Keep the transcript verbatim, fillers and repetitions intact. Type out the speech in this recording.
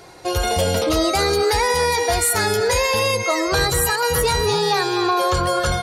Mírame, bésame con más ansia, mi amor.